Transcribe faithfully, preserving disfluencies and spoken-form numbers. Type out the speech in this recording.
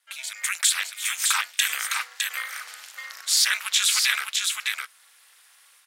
and drinks, and you've got dinner, got dinner. Sandwiches for dinner, sandwiches for dinner.